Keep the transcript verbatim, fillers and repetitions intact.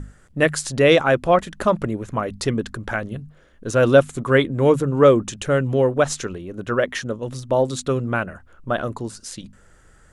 Next day I parted company with my timid companion, as I left the great northern road to turn more westerly in the direction of Osbaldistone Manor, my uncle's seat.